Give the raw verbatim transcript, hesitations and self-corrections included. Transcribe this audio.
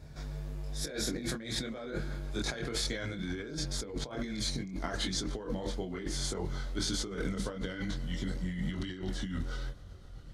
says some information about it, the type of scan that it is. So plugins can actually support multiple weights. So this is so that in the front end, you can you, you'll be able to